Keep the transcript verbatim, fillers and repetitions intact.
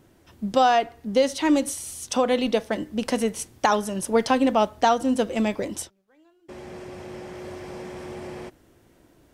But this time it's totally different because it's thousands. We're talking about thousands of immigrants.